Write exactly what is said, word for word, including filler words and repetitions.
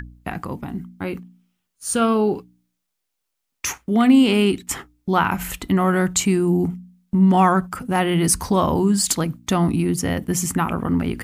back open, right? So twenty-eight left in order to mark that it is closed. Like, don't use it. This is not a runway you can